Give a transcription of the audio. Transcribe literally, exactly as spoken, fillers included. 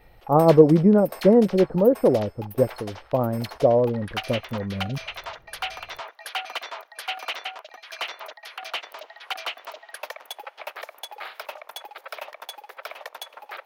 Ah, but we do not stand for the commercial life, object those fine, scholarly, and professional men.